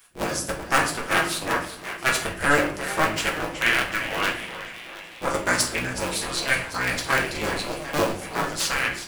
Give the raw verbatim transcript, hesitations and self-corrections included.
was the best counselor as compared with the friendship of the wife, or the best influences and highest ideals of health are the same.